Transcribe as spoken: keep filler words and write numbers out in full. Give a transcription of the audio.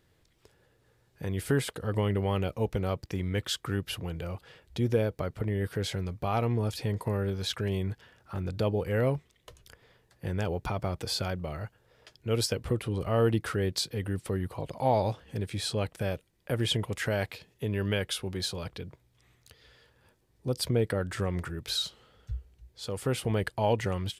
And you first are going to want to open up the Mix Groups window. Do that by putting your cursor in the bottom left-hand corner of the screen on the double arrow, and that will pop out the sidebar. Notice that Pro Tools already creates a group for you called All, and if you select that, every single track in your mix will be selected. Let's make our drum groups. So first we'll make all drums.